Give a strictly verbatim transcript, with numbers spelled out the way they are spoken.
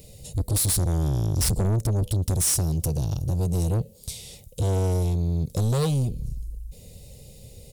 e questo sarà sicuramente molto interessante da, da vedere. E, e lei